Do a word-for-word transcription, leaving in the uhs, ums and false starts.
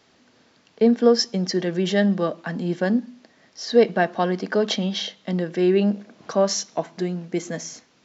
inflows into the region were uneven swayed by political change and the varying costs of doing business